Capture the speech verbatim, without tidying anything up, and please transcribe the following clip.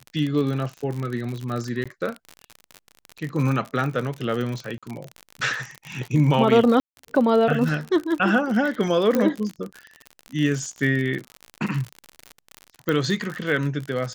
digo de una forma, digamos, más directa que con una planta, ¿no? Que la vemos ahí como inmóvil. Como adorno, como adorno. Ajá, ajá, ajá, como adorno, justo. Y este... Pero sí creo que realmente te vas